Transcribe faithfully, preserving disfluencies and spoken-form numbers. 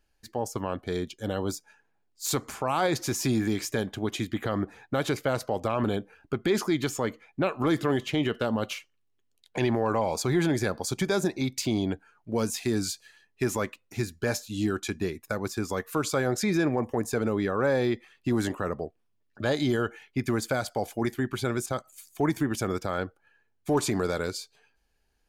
baseball savant page, and I was surprised to see the extent to which he's become not just fastball dominant, but basically just like not really throwing his changeup that much anymore at all. So here's an example. So two thousand eighteen was his his like his best year to date. That was his like first Cy Young season, one point seven oh E R A. He was incredible. That year, he threw his fastball forty-three percent of his time, forty-three percent of the time, four-seamer that is,